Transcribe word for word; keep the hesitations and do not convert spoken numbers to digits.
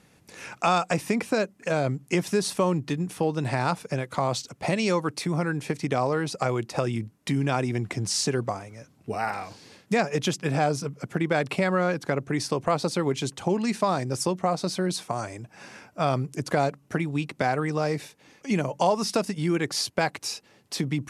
Uh, I think that um, if this phone didn't fold in half and it cost a penny over two hundred fifty dollars, I would tell you do not even consider buying it. Wow. Yeah, it just it has a, a pretty bad camera. It's got a pretty slow processor, which is totally fine. The slow processor is fine. Um, it's got pretty weak battery life. You know, all the stuff that you would expect to be